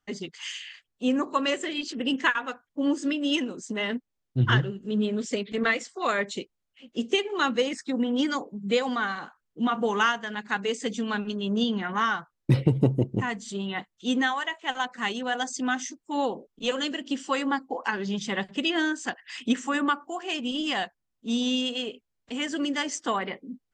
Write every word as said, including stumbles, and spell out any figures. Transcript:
E no começo a gente brincava com os meninos, né? Uhum. Claro, o menino sempre mais forte. E teve uma vez que o menino deu uma, uma bolada na cabeça de uma menininha lá, tadinha. E na hora que ela caiu, ela se machucou. E eu lembro que foi uma... A gente era criança, e foi uma correria. E, resumindo a história,